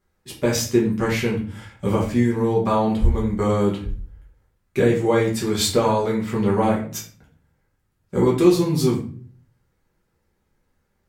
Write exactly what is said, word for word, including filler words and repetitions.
Its best impression of a funeral-bound hummingbird gave way to a starling from the right. There were dozens of